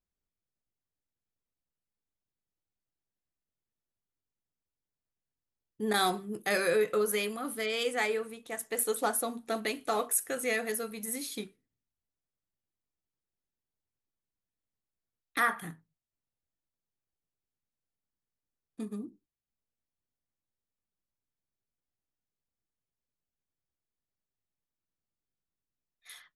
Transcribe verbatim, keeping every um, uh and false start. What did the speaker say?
Não, eu, eu- eu usei uma vez, aí eu vi que as pessoas lá são também tóxicas e aí eu resolvi desistir. Ah, tá. Uhum.